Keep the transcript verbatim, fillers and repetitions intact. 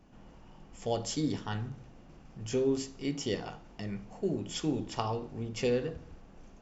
Foo Chee Han Jules Itier and Hu Tsu Tau Richard